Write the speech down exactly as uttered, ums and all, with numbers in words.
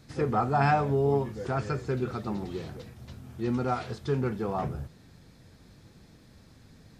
से भागा है वो सियासत से भी खत्म हो गया है। ये मेरा स्टैंडर्ड जवाब है।